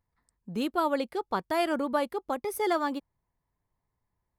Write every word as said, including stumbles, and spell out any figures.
தீபாவளிக்கு பத்தாயிரம் ரூபாய்க்கு பட்டு சேலை வாங்கி